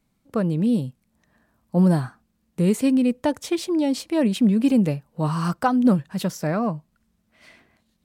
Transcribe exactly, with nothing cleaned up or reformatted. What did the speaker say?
번님이 어머나 내 생일이 딱 칠십 년 십이월 이십육일인데 와 깜놀 하셨어요.